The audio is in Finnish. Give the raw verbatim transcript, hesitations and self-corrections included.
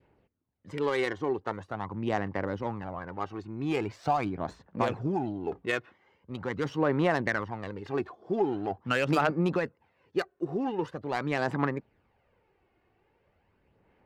silloin ei edes ollut tämmöistä sanaa kuin mielenterveysongelmainen, vaan se olisi mielisairas tai Jep. hullu. Jep. Niin kuin, että jos sulla oli mielenterveysongelmia, sä olit hullu. No jos Ni- vähän... Niin kuin, että, ja hullusta tulee mieleen semmoinen...